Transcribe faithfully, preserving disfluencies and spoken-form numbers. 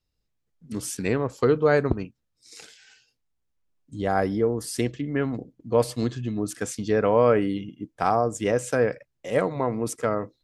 no cinema foi o do Iron Man. E aí eu sempre mesmo gosto muito de música assim de herói e tal, e essa é uma música